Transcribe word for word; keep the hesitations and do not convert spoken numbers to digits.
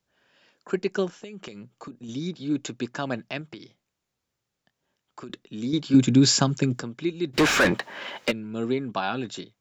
Critical thinking could lead you to become an M P, could lead you to do something completely different in marine biology.